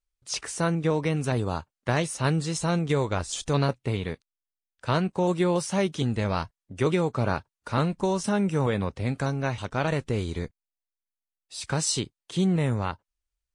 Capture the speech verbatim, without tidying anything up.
畜産業現在は第三次産業が主となっている。観光業最近では漁業から観光産業への転換が図られている。しかし近年は